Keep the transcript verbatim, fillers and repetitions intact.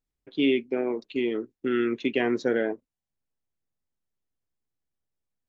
कि एकदम कि हम्म कि कैंसर है।